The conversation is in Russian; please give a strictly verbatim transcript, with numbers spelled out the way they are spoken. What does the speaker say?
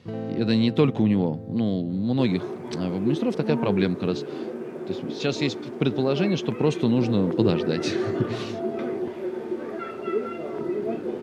Это не только у него, ну, у многих веб-администраторов такая проблема как раз. То есть сейчас есть предположение, что просто нужно подождать.